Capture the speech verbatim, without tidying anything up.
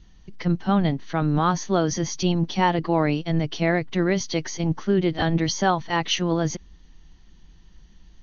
component from Maslow's esteem category and the characteristics included under self-actualization.